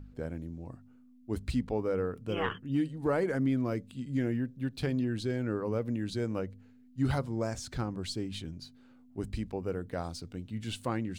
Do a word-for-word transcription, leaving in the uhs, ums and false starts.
that anymore with people that are that yeah. are you, you right. I mean, like you, you know, you're you're ten years in or eleven years in, like you have less conversations with people that are gossiping. You just find your